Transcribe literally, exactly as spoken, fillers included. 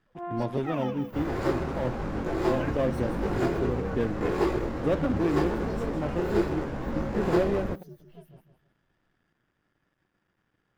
Masajdan aldığım şeyi ağaçta alacağız. Zaten bu masajda her yerde